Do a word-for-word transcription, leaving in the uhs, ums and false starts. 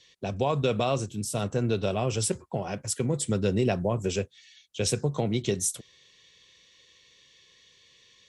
La boîte de base est une centaine de dollars. Je ne sais pas combien, parce que moi, tu m'as donné la boîte, je ne sais pas combien qu'il y a d'histoire.